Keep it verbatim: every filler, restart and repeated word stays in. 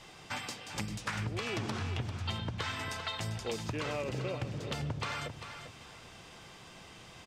Очень хорошо.